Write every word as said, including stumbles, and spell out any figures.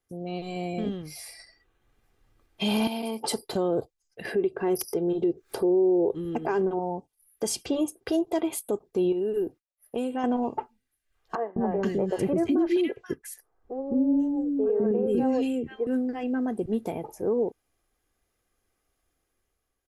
うね。ん。えー、ちょっと振り返ってみると、うなんかあん。の、私ピン、ピンタレストっていう映画の、あ、はいあ、はい。えっと、フィルマ、フィルマークスうーんっていうって映画をいう自分が今まで見たやつを